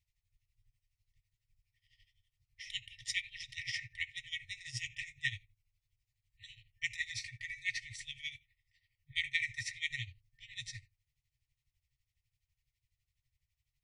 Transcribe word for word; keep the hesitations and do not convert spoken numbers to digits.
Целую старшую проходу организатор дня. Это если передать вам слова Маргариты Симонян. Помните?